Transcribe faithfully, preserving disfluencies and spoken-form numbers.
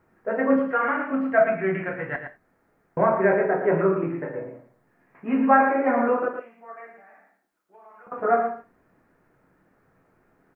तो ऐसे कुछ कॉमन कुछ टॉपिक रेडी करते जाए वहां फिरा के ताकि हम लोग लिख सकें। इस बार के लिए हम लोग का जो इम्पोर्टेंट है वो हम लोग थोड़ा